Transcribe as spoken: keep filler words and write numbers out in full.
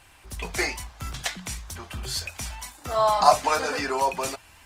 Tô bem. Deu tudo certo. Nossa. A banda virou, a banda